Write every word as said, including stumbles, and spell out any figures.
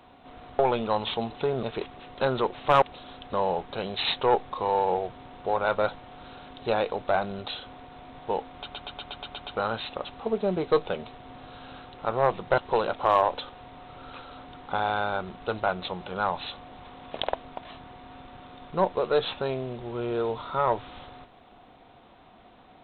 falling on something, if it ends up foul, or getting stuck or whatever, yeah, it'll bend. But to be honest, that's probably going to be a good thing. I'd rather better pull it apart um, than bend something else. Not that this thing will have